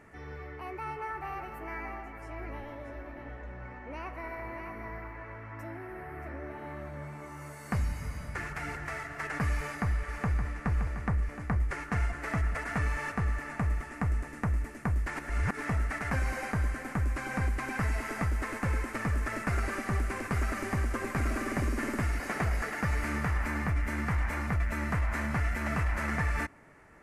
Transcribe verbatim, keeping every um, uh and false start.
And I know that it's not too late, never too